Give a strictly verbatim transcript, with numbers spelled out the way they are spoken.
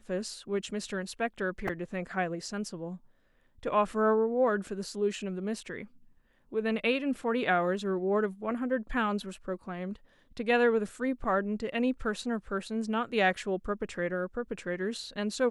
office, which Mister Inspector appeared to think highly sensible, to offer a reward for the solution of the mystery. Within eight and forty hours, a reward of one hundred pounds was proclaimed, together with a free pardon to any person or persons not the actual perpetrator or perpetrators, and so